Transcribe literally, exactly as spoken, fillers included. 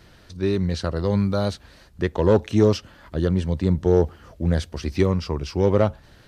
de mesas redondas, de coloquios, hay al mismo tiempo una exposición sobre su obra.